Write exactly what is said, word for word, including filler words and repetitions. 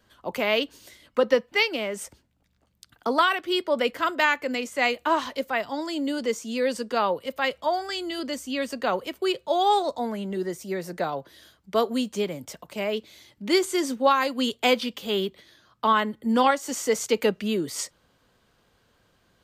Okay. But the thing is, a lot of people, they come back and they say, oh, if I only knew this years ago, if I only knew this years ago, if we all only knew this years ago, but we didn't, okay? This is why we educate on narcissistic abuse.